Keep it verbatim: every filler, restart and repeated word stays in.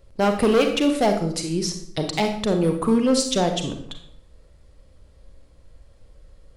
Now collect your faculties and act on your coolest judgment.